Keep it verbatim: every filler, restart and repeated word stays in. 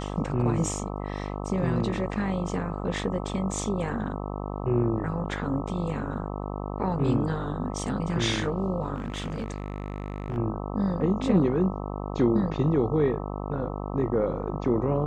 的关系，嗯、基本上就是看一下合适的天气呀，嗯，然后场地呀，报名啊，嗯、想一下食物啊、嗯、之类的。嗯嗯，哎，那你们酒、嗯、品酒会，那那个酒庄